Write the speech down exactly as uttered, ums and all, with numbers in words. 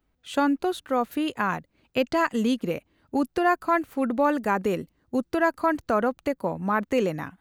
Santosh trophy ᱟᱨ ᱮᱴᱟᱜ league ᱨᱮ Uttarakhand football ᱜᱟᱫᱮᱞ ᱩᱛᱛᱚᱨᱟᱠᱷᱚᱱᱰ ᱛᱚᱨᱚᱯᱷ ᱛᱮᱠᱚ ᱢᱟᱲᱛᱮ ᱞᱮᱱᱟ ᱾